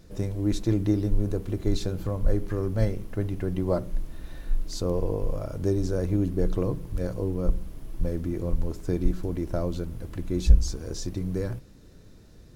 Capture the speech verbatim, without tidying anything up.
I think we're still dealing with applications from April, May twenty twenty-one. So uh, there is a huge backlog. There are over maybe almost thirty, forty thousand applications uh, sitting there.